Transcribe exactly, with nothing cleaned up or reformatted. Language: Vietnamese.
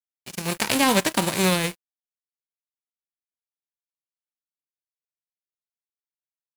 thì muốn cãi nhau với tất cả mọi người.